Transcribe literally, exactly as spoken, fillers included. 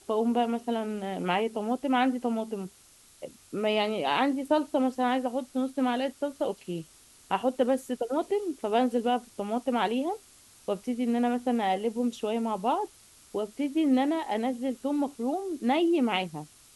فاقوم بقى مثلا معايا طماطم، عندي طماطم، ما يعني عندي صلصة مثلا عايزة احط نص معلقة صلصة، اوكي هحط بس طماطم، فبنزل بقى في الطماطم عليها، وابتدي ان انا مثلا اقلبهم شوية مع بعض، وابتدي ان انا انزل توم مفروم ني معاها.